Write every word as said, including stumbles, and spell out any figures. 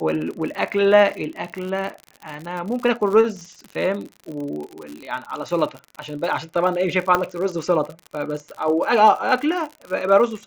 والاكله الاكله انا ممكن اكل رز فاهم ويعني على سلطه عشان عشان طبعا ايه مش هينفع لك رز وسلطه فبس او اكله يبقى رز